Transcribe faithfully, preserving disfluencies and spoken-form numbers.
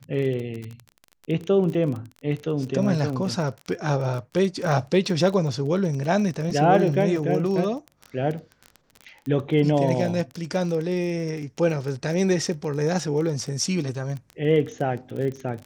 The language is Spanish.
Eh, es todo un tema, es todo un se tema. Toman las cosas a, a, pecho, a pecho ya cuando se vuelven grandes, también claro, se vuelven claro, medio claro, boludo. Claro, claro. Lo que y no... Tienes que andar explicándole, y bueno, pero también debe ser por la edad, se vuelven sensibles también. Exacto, exacto.